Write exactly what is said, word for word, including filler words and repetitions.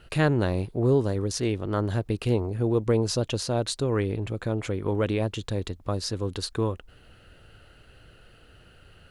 Can they, will they receive an unhappy king who will bring such a sad story into a country already agitated by civil discord?